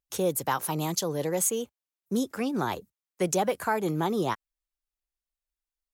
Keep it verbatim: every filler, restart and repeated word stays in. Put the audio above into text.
kids about financial literacy? Meet Greenlight, the debit card and money app.